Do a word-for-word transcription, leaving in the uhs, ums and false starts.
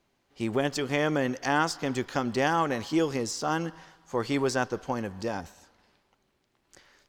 He went to him and asked him to come down and heal his son, for he was at the point of death.